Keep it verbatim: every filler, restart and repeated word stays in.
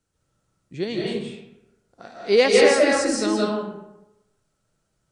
Gente, essa é a decisão.